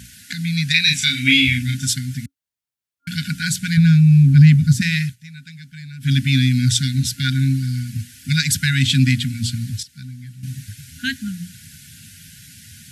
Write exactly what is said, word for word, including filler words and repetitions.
kami ni Dennis, uh, we wrote the song together. Nakakataas pa rin ng balahibo kasi tinatanggap pa rin ng Filipino yung mga songs. Parang uh, wala expiration date yung mga songs. Parang gano'n. Hot, mama.